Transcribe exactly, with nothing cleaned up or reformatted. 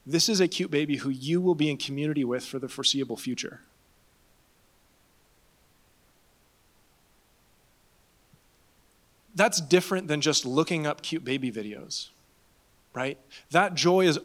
this is a cute baby who you will be in community with for the foreseeable future. That's different than just looking up cute baby videos, right? That joy is